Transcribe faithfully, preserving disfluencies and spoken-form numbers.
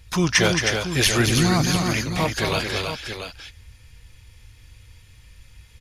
Puja, Puja is remarkably popular. popular.